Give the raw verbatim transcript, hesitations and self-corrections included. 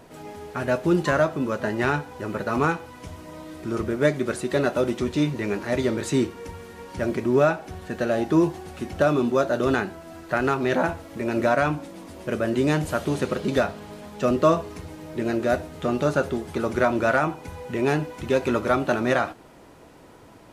Adapun cara pembuatannya, yang pertama, telur bebek dibersihkan atau dicuci dengan air yang bersih. Yang kedua, setelah itu kita membuat adonan tanah merah dengan garam perbandingan satu sepertiga. Contoh dengan contoh satu kilogram garam dengan tiga kilogram tanah merah.